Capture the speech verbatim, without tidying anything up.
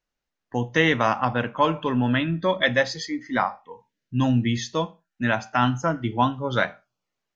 Poteva aver colto il momento ed essersi infilato, non visto, nella stanza di Juan José.